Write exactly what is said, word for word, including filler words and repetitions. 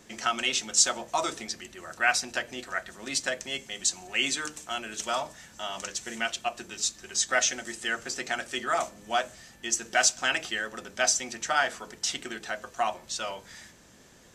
in combination with several other things that we do, our Graston technique, our active release technique, maybe some laser on it as well, uh, but it's pretty much up to the, the discretion of your therapist to kind of figure out what is the best plan of care, what are the best things to try for a particular type of problem. So